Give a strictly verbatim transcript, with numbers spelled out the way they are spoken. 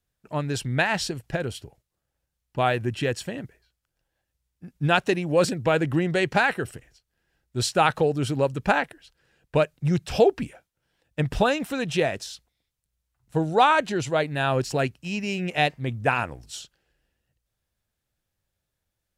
on this massive pedestal by the Jets fan base. Not that he wasn't by the Green Bay Packer fans, the stockholders who love the Packers. But utopia. And playing for the Jets, for Rodgers right now, it's like eating at McDonald's.